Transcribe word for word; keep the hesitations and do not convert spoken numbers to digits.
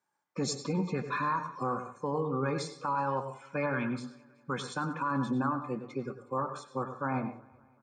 Distinctive half or full race-style fairings were sometimes mounted to the forks or frame.